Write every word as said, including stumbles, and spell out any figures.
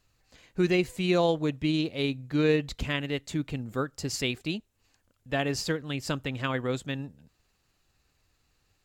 who they feel would be a good candidate to convert to safety. That is certainly something Howie Roseman